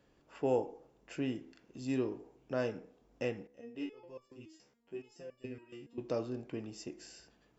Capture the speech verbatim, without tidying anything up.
four three Zero nine N and Date of birth IS twenty seven January two thousand twenty six